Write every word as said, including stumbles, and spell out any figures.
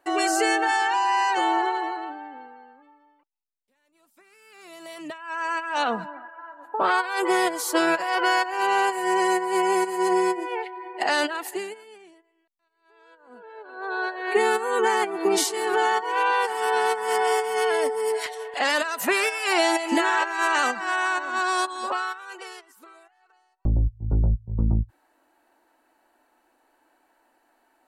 Wishing on. Can you feel it now? Wonders forever. And I feel you make me shiver. And I feel it now.